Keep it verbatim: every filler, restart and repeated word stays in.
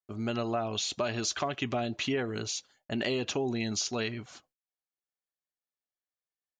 of Menelaus by his concubine Pieris, an Aetolian slave.